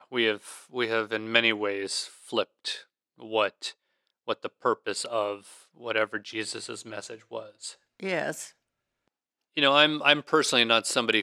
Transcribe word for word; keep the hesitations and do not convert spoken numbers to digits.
we have we have in many ways flipped what what the purpose of whatever Jesus's message was. Yes. You know, I'm I'm personally not somebody